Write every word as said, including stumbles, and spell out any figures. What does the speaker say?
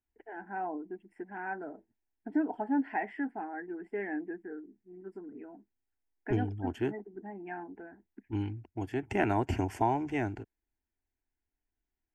嗯还有就是其他的，好像好像台式反而有些人就是不怎么用，感觉好嗯，我觉得，像国内就不太一样。对，嗯，我觉得电脑挺方便的。